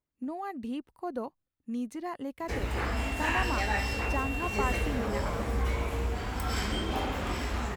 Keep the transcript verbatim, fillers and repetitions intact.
ᱱᱚᱣᱟ ᱰᱷᱤᱯ ᱠᱚᱫᱚ ᱱᱤᱡᱮᱨᱟᱜ ᱞᱮᱠᱟᱛᱮ ᱥᱟᱱᱟᱢᱟᱜ ᱪᱟᱸᱜᱟ ᱯᱟᱹᱨᱥᱤ ᱢᱮᱱᱟᱜᱼᱟ ᱾